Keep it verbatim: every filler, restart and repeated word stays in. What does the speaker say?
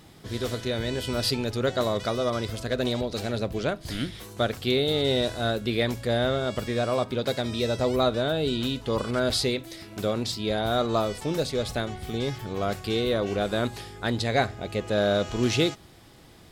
Vito, efectivament, és una assignatura que l'alcalde va manifestar que tenia moltes ganes de posar, mm. perquè eh, diguem que a partir d'ara la pilota canvia de taulada i torna a ser, doncs, ja la Fundació Stanley la que haurà d'engegar aquest eh, projecte.